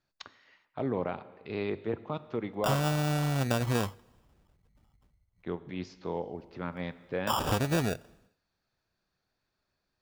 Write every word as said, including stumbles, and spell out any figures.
Allora, e per quanto riguarda あー、なるほど。che ho visto あ、ultimamente, それでも。